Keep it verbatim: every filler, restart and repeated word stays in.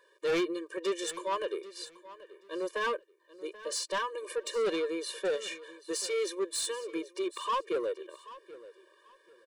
They're eaten in prodigious quantities, and without the astounding fertility of these fish, the seas would soon be depopulated.